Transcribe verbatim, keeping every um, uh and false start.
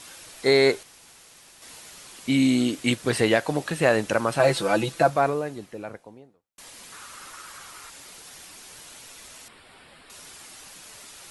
Eh, y, y pues ella como que se adentra más a eso. Alita Battle Angel, te la recomiendo.